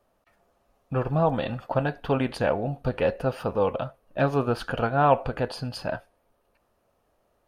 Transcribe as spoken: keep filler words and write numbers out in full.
Normalment, quan actualitzeu un paquet a Fedora, heu de descarregar el paquet sencer.